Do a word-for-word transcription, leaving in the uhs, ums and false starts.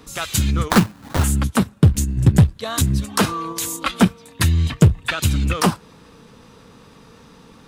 Got to know. Got to know. Got to know.